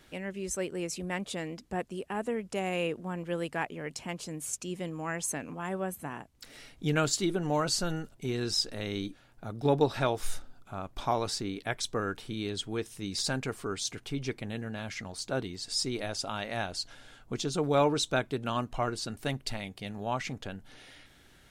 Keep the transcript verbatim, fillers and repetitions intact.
interviews lately, as you mentioned, but the other day one really got your attention, Stephen Morrison. Why was that? You know, Stephen Morrison is a, a global health uh, policy expert. He is with the Center for Strategic and International Studies, C S I S, which is a well-respected nonpartisan think tank in Washington.